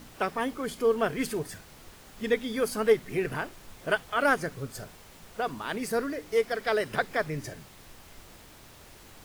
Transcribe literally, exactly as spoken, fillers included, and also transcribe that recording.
तपाईको स्टोरमा रिस उठ्छ किनकि यो सधैँ भिडभाड र अराजक हुन्छ र मानिसहरूले एकअर्कालाई धक्का दिन्छन्।